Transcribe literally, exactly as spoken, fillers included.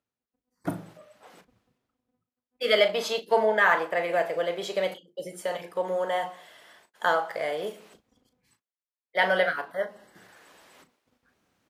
Sì, delle bici comunali, tra virgolette, quelle bici che mette a disposizione il comune. Ah, ok. Le hanno levate?